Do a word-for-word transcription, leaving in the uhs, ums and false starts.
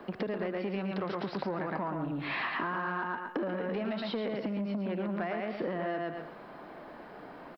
Niektoré veci viem trošku skôr ako oni. A e, viem ešte si myslím jednu vec, e,